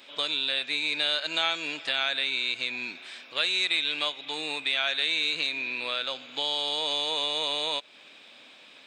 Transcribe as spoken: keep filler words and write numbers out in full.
الذين أنعمت عليهم غير المغضوب عليهم ولا الضالين.